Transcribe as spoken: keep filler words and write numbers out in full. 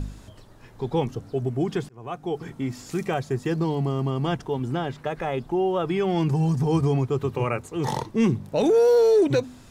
Kokomso, obučeš se ovako i slikaš se s jednom ma, mačkom, znaš kakav je ko avion, dvo, dvo, dvo, mototorac. Mm. Au, da